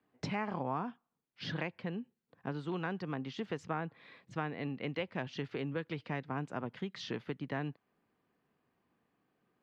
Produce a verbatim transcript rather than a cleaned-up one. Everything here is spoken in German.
Terror, Schrecken. Also so nannte man die Schiffe. Es waren, es waren Entdeckerschiffe, in Wirklichkeit waren es aber Kriegsschiffe, die dann